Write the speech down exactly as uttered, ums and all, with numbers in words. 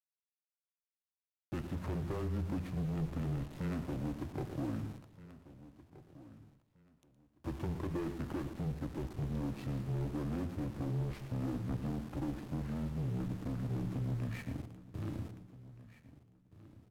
Эти фантазии почему-то приносили какой-то покой. Потом, когда эти картинки посмотрел через много лет, я понял, что я видел прошлую жизнь, или тоже это будущее.